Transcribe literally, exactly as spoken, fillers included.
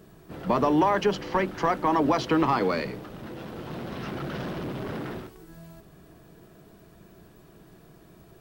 by the largest freight truck on a western highway.